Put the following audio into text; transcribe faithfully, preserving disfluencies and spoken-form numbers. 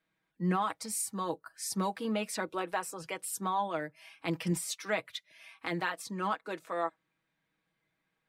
not to smoke. Smoking makes our blood vessels get smaller and constrict, and that's not good for our